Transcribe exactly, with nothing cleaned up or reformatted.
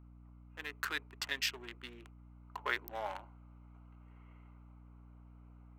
and it could potentially be quite long.